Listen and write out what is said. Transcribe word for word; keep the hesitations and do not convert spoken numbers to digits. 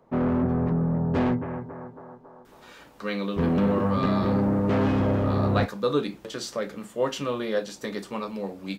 bring a little bit more uh, uh, likability. Just like, unfortunately, I just think it's one of the more weak